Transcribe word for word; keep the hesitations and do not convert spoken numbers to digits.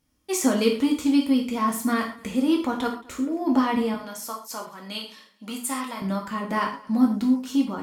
मानिसहरूले पृथ्वीको इतिहासमा धेरै पटक ठुलो बाढी आउन सक्छ भन्ने विचारलाई नकार्दा म दुःखी भएँ।